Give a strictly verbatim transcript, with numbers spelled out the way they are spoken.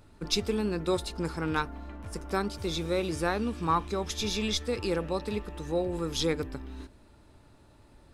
Значителен недостиг на храна. Сектантите живеели заедно в малки общи жилища и работели като волове в жегата.